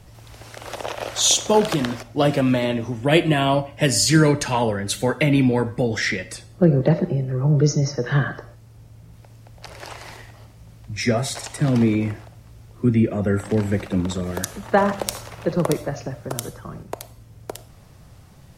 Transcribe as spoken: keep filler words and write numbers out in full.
Spoken like a man who right now has zero tolerance for any more bullshit. Well, you're definitely in the wrong business for that. Just tell me who the other four victims are. That's the topic best left for another time.